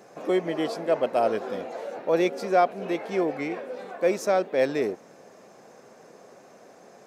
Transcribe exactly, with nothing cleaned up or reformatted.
कोई मेडिटेशन का बता देते हैं। और एक चीज़ आपने देखी होगी, कई साल पहले